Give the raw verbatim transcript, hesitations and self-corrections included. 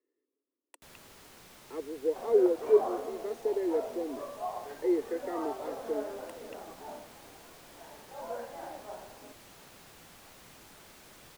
Avuvɔ awɔ tso ɖevi va se ɖe ʋetrɔme eye xexea me atɔm.